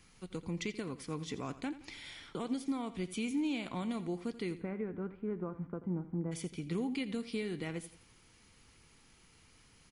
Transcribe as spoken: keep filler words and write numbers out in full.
tokom čitavog svog života, odnosno preciznije one obuhvataju period od hiljadu osamsto osamdeset druge do hiljadu devetsto